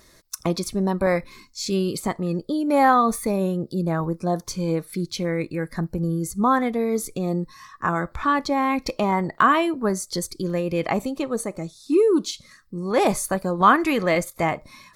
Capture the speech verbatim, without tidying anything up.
I just remember she sent me an email saying, you know, we'd love to feature your company's monitors in our project. And I was just elated. I think it was like a huge list, like a laundry list that